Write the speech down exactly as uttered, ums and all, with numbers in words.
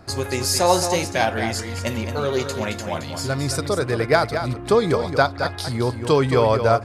with these solid-state batteries in the early twenty twenties. L'amministratore delegato di Toyota, Takio Toyoda,